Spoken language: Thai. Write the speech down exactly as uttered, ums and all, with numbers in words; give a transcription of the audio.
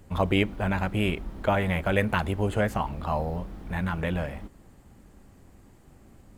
เขาบีฟแล้วนะครับพี่ก็ยังไงก็เล่นตามที่ผู้ช่วยสองเขาแนะนำได้เลย